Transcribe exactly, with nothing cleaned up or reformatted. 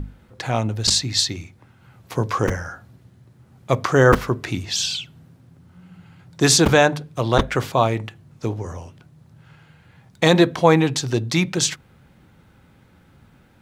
town of Assisi for prayer, a prayer for peace. This event electrified the world, and it pointed to the deepest